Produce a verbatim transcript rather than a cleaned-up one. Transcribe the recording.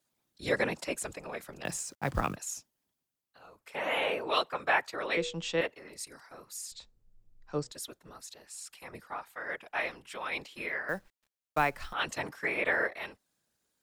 You're going to take something away from this. I promise. Okay, welcome back to Relationshit. It is your host, hostess with the mostest, Cami Crawford. I am joined here by content creator and